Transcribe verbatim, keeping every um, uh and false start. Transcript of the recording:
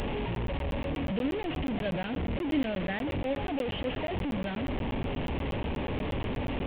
Domino's Pizza'dan bugün özel orta boy şeftali pizza.